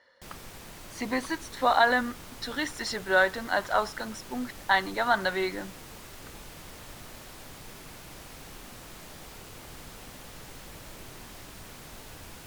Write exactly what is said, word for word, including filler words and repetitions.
Sie besitzt vor allem touristische Bedeutung als Ausgangspunkt einiger Wanderwege.